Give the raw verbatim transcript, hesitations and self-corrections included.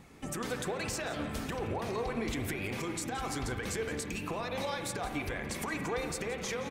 Through the twenty-seventh, your one low admission fee includes thousands of exhibits, equine and livestock events, free grandstand shows,